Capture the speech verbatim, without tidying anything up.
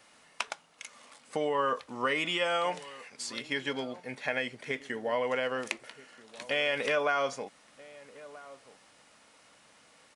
For radio, see, here's your little antenna you can take to your wall or whatever, and it allows